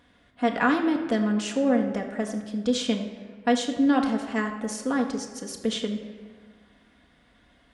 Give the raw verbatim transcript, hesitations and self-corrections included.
Had I met them on shore in their present condition, I should not have had the slightest suspicion.